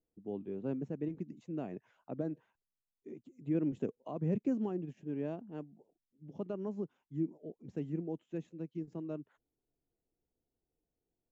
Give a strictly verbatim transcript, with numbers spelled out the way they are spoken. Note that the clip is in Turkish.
gibi oluyor. Zaten mesela benimki de- için de aynı. Abi ben e, diyorum işte abi herkes mi aynı düşünür ya? Ha, bu, bu kadar nasıl yirmi, o- mesela yirmi otuz yaşındaki insanların